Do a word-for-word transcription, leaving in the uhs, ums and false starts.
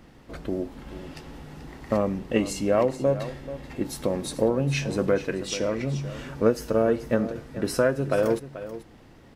to um, A C outlet. It turns orange, the battery is charging. Let's try, and besides it I also